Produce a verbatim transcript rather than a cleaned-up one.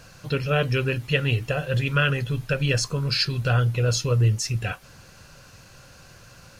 Sotto il raggio del pianeta rimane tuttavia sconosciuta anche la sua densità.